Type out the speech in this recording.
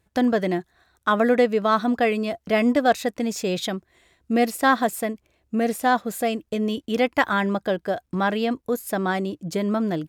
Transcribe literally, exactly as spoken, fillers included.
പത്തൊൻപതിന് അവളുടെ വിവാഹം കഴിഞ്ഞ് രണ്ട് വർഷത്തിന് ശേഷം മിർസാ ഹസ്സൻ, മിർസാ ഹുസൈൻ എന്നീ ഇരട്ട ആണ്മക്കൾക്ക് മറിയം ഉസ് സമാനി ജന്മം നൽകി.